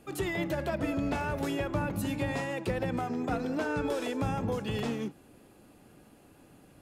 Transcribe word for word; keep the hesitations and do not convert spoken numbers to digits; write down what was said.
Tata binna wuya batige kele mambala mori mabudi.